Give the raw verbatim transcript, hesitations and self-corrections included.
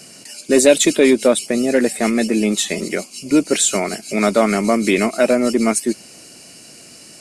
L'esercito aiutò a spegnere le fiamme dell'incendio. Due persone, una donna e un bambino, erano rimasti